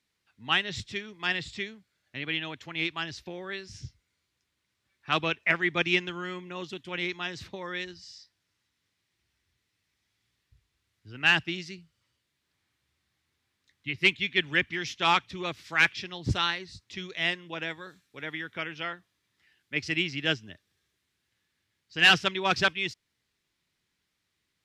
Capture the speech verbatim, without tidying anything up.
Minus two, minus two. Anybody know what twenty-eight minus four is? How about everybody in the room knows what twenty-eight minus four is? Is the math easy? Do you think you could rip your stock to a fractional size, two n whatever, whatever your cutters are? Makes it easy, doesn't it? So now somebody walks up to you